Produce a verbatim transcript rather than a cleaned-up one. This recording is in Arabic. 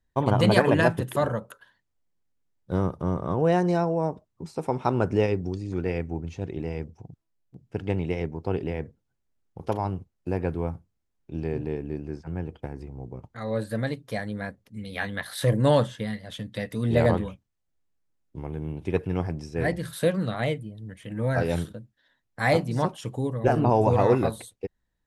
اه ما انا ما الدنيا جاي لك كلها بقى في الكلام. بتتفرج. اه اه هو يعني هو مصطفى محمد لعب، وزيزو لعب، وبن شرقي لعب، وفرجاني لعب، وطارق لعب، وطبعا لا جدوى ل- ل- ل- للزمالك في هذه المباراة. هو الزمالك يعني ما يعني ما خسرناش يعني عشان ت- تقول لا يا راجل، جدوى. امال النتيجة اتنين واحد ازاي؟ عادي خسرنا عادي يعني، مش اللي هو آه يعني خ- اه عادي بالظبط. ماتش كورة لا ما هو والكورة هقول لك، حظ.